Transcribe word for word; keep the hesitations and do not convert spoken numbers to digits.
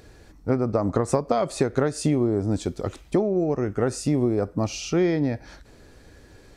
Это там красота, все красивые, значит, актеры, красивые отношения.